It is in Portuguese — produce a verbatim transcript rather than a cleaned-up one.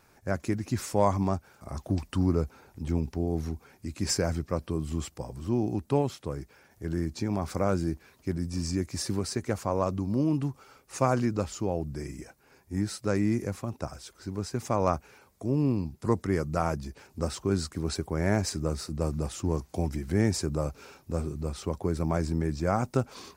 é aquele que forma a cultura de um povo e que serve para todos os povos. O, o Tolstói, ele tinha uma frase que ele dizia que se você quer falar do mundo, fale da sua aldeia. Isso daí é fantástico. Se você falar com propriedade das coisas que você conhece, das, da, da sua convivência, da, da, da sua coisa mais imediata,